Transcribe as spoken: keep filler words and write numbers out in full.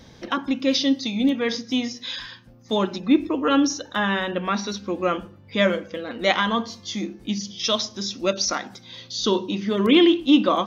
application to universities for degree programs and the master's program here in Finland. There are not two, it's just this website. So if you're really eager